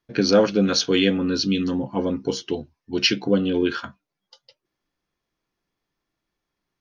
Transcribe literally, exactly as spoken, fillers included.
завжди на своєму незмінному аванпосту, в очікуванні лиха.